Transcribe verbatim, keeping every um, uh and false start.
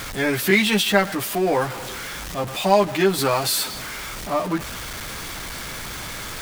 In Ephesians chapter four, uh, Paul gives us, uh, we,